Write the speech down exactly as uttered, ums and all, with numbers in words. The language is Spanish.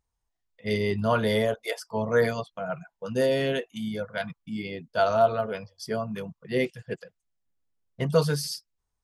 eh, no leer diez correos para responder y, organi- y tardar la organización de un proyecto, etcétera. Entonces,